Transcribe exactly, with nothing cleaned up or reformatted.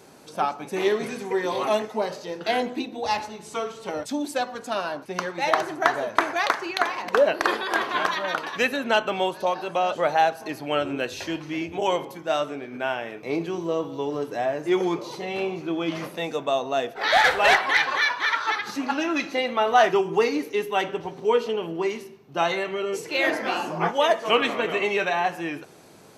topic. Tahiri's is real, unquestioned, and people actually searched her two separate times. Tahiri's that is impressive. Congrats to your ass. Yeah. This is not the most talked about. Perhaps it's one of them that should be. More of two thousand nine. Angel Love Lola's ass. It will change the way you think about life. Like, she literally changed my life. The waist is like the proportion of waist diameter. Scares me. What? Don't expect that any other ass is.